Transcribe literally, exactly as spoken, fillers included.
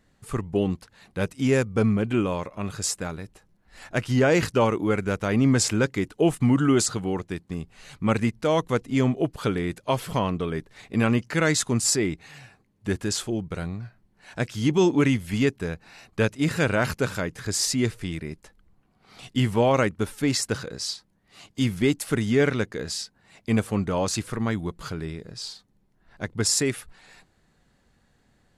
verbond dat U 'n bemiddelaar aangestel het. Ek juig daaroor dat hy nie misluk het of moedeloos geword het nie, maar die taak wat U hom opgelê het, afgehandel het en aan die kruis kon sê, dit is volbring. Ek jubel oor die wete dat U geregtigheid geseëvier het. U waarheid bevestig is, U wet verheerlik is en 'n fondasie vir my hoop gelê is. Ek besef